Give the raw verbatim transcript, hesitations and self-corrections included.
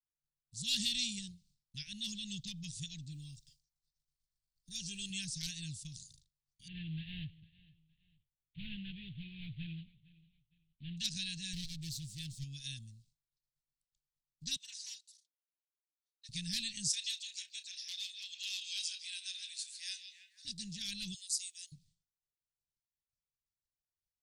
ظاهريا مع أنه لن يطبق في أرض الواقع. رجل يسعى إلى الفخر إلى المآت. قال النبي صلى الله عليه وسلم: من دخل دار أبي سفيان فهو آمن. جبر خاطر. لكن هل الإنسان يترك البيت الحرام أو دار ويذهب إلى دار أبي سفيان؟ لكن جعل له نصيبا